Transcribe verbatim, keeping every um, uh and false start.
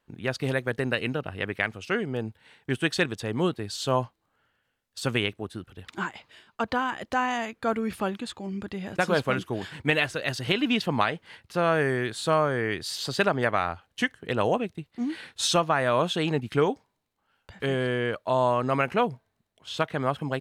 jeg skal heller ikke være den, der ændrer dig. Jeg vil gerne forsøge, men hvis du ikke selv vil tage imod det, så, så vil jeg ikke bruge tid på det. Nej, og der, der går du i folkeskolen på det her Der tidspunkt. går jeg i folkeskolen. Men altså, altså heldigvis for mig, så, øh, så, øh, så selvom jeg var tyk eller overvægtig, mm. så var jeg også en af de kloge. Øh, og når man er klog, så kan man også komme